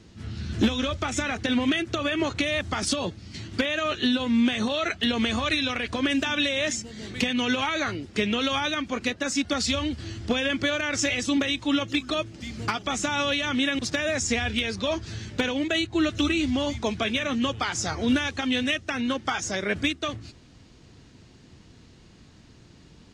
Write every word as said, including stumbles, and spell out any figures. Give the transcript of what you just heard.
Logró pasar, hasta el momento vemos que pasó, pero lo mejor, lo mejor y lo recomendable es que no lo hagan, que no lo hagan porque esta situación puede empeorarse. Es un vehículo pick-up, ha pasado ya, miren ustedes, se arriesgó, pero un vehículo turismo, compañeros, no pasa, una camioneta no pasa, y repito,